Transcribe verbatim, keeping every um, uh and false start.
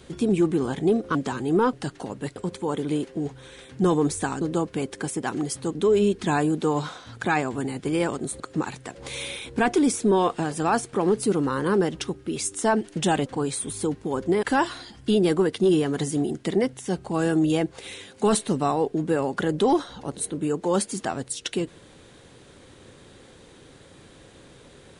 Tim jubilarnim danima Takobe otvorili u Novom Sadu do petka sedamnaestog do i traju do kraja ove nedelje, odnosno marta. Pratili smo za vas promociju romana američkog pisca Džare koji su se u podneka i njegove knjige Ja mrzim internet, sa kojom je gostovao u Beogradu, odnosno bio gost izdavačke